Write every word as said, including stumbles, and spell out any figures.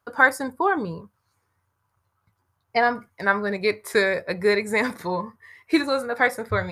the person for me. And I'm and I'm going to get to a good example. He just wasn't the person for me.